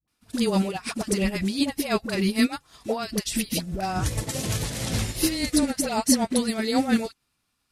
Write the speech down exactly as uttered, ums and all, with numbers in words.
وملاحقة الإرهابيين في أوكارهم وتجفيفهم. في تونس العاصمة انتظم اليوم